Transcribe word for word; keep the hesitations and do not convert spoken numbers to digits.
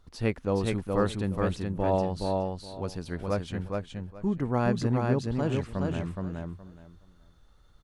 Take those Take who those first who invented, invented balls, balls was his reflection, was his reflection. Who derives, who derives any real pleasure, pleasure from, them? from them?